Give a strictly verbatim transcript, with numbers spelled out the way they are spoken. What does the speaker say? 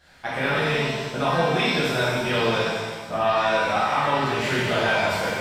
I can, and the whole league doesn't have to deal with it. Uh, I'm always intrigued by that aspect.